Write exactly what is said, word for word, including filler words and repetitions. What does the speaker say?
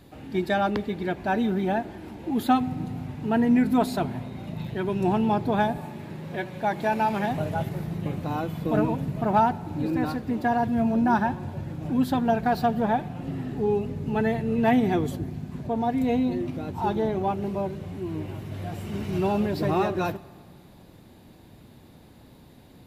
तीन चार आदमी की गिरफ्तारी हुई है, वो सब माने निर्दोष सब है। एगो मोहन महतो है, एक का क्या नाम है प्रभात, इस तरह से तीन चार आदमी मुन्ना है, वो सब लड़का सब जो है वो माने नहीं है उसमें। तो हमारी यही आगे वार्ड नंबर नौ में से